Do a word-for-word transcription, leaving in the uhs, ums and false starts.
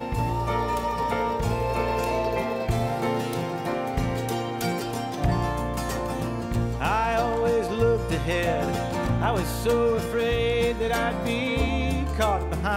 I always looked ahead. I was so afraid that I'd be caught behind.